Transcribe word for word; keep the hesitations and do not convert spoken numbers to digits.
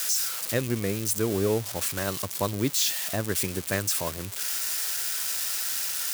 and remains the will of man upon which everything depends for him.